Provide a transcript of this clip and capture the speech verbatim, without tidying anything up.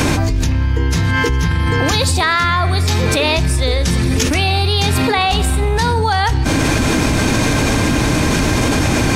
Wish I was in Texas, prettiest place in the world.